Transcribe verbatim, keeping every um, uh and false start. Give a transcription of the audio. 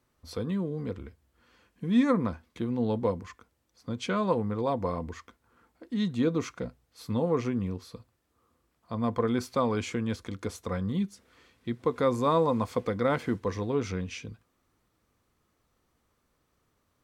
Они умерли. — Верно, — кивнула бабушка. — Сначала умерла бабушка, и дедушка снова женился. Она пролистала еще несколько страниц и показала на фотографию пожилой женщины.